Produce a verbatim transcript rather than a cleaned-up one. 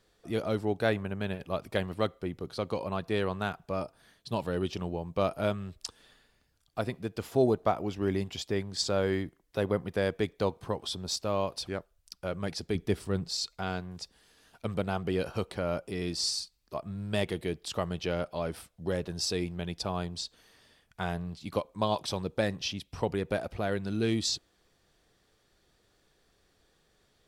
the overall game in a minute, like the game of rugby, because I've got an idea on that, but it's not a very original one. But um, I think that the forward back was really interesting. So they went with their big dog props from the start. Yep. Uh, makes a big difference. And Mbonambi at hooker is like mega good scrummager. I've read and seen many times. And you got Marks on the bench. He's probably a better player in the loose.